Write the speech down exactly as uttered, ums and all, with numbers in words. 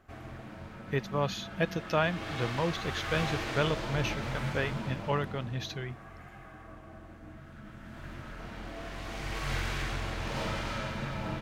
It was, at the time, the most expensive ballot measure campaign in Oregon history.